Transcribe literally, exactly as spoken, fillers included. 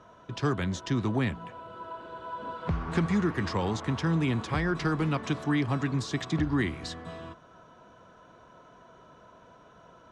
turbines to the wind. Computer controls can turn the entire turbine up to three hundred sixty degrees.